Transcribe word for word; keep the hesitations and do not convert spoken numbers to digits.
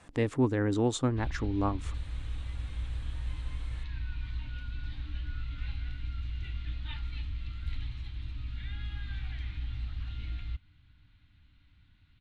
Therefore there is also natural love.